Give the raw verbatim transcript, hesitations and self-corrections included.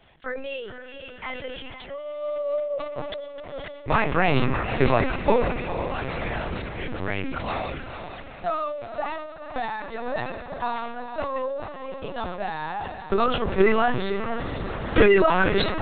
For me, as a teacher. My brain is like full of rain clouds. So that's fabulous. Um, so speaking of that, for those who are feeling less, feeling less.